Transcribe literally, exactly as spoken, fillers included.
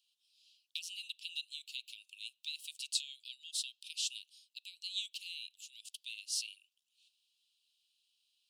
As an independent U K company, Beer fifty-two are also passionate about the U K craft beer scene.